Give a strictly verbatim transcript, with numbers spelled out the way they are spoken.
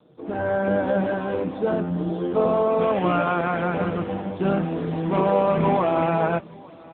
Just for a while, just for a while.